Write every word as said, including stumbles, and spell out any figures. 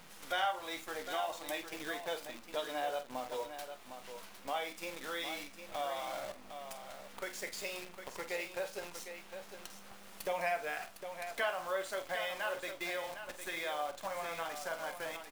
Beverly for an exhaust from eighteen degree piston. Doesn't add up in my book. My eighteen degree uh, quick sixteen, quick eight pistons don't have that. It's got a Moroso pan, not a big deal. It's the uh, twenty-one oh ninety-seven, I think.